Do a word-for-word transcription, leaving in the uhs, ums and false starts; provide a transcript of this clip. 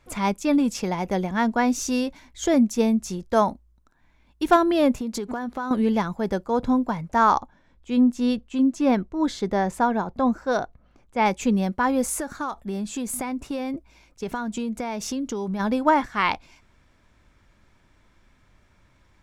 才建立起来的两岸关系瞬间急冻。一方面停止官方与两会的沟通管道，军机军舰不时的骚扰恫吓。在去年八月四号连续三天，解放军在新竹苗栗外海